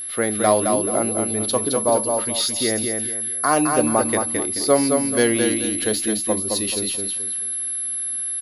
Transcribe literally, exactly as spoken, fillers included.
friend Laulu, and we've been talking about the Christian and the marketplace. Some very interesting conversations.